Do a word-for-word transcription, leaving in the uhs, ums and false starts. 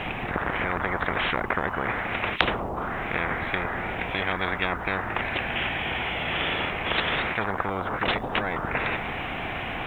I don't think it's going to set correctly. Yeah, see, see how there's a gap there? It doesn't close quite right.